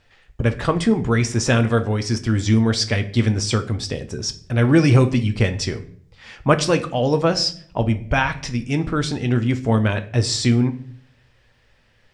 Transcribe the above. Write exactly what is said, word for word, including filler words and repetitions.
But I've come to embrace the sound of our voices through Zoom or Skype given the circumstances, and I really hope that you can too. Much like all of us, I'll be back to the in-person interview format as soon